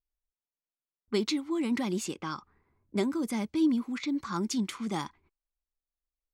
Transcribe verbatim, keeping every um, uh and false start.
《韦志倭人传》里写道，能够在卑弥呼身旁进出的